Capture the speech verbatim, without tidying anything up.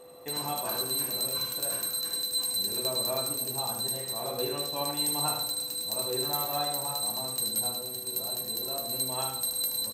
महापार्वती जगदावदासिद्धिः आञ्जनेय कालभैरवस्वामिने नमः कालभैरवनाथाय नमः कामाक्षिराज जगदाभ्यं नमः